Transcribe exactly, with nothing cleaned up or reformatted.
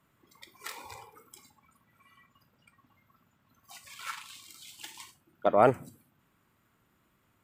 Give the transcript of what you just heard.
Cắt one.